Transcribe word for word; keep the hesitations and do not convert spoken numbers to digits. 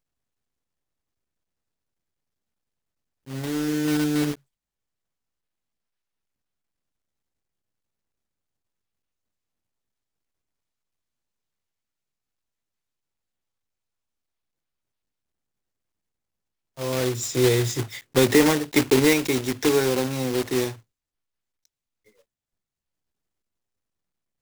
Hmm. Oh, I see, I see. Berarti emang tipenya yang kayak gitu kayak orangnya berarti ya.